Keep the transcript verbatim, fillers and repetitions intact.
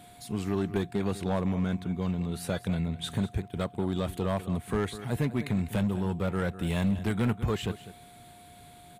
This was really big, gave us a lot of momentum going into the second, and then just kind of picked it up where we left it off in the first. I think we can fend a little better at the end. They're going to push it.